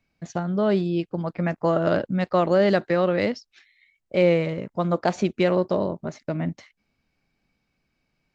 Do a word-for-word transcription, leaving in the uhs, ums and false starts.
pensando y como que me, aco- me acordé de la peor vez, eh, cuando casi pierdo todo, básicamente.